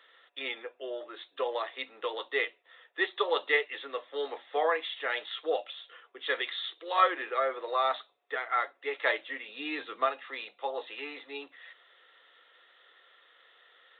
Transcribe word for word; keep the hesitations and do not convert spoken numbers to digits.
in all this dollar, hidden dollar debt. This dollar debt is in the form of foreign exchange swaps, which have exploded over the last uh, decade due to years of monetary policy easing.